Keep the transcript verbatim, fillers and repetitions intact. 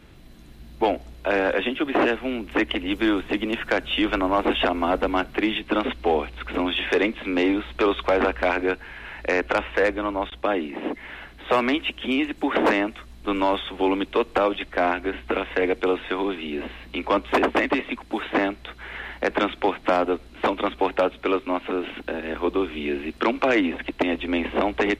Bom, é, a gente observa um desequilíbrio significativo na nossa chamada matriz de transportes, que são os diferentes meios pelos quais a carga é, trafega no nosso país. Somente quinze por cento do nosso volume total de cargas trafega pelas ferrovias, enquanto sessenta e cinco por cento é transportado, são transportados pelas nossas é, rodovias. E para um país que tem a dimensão territorial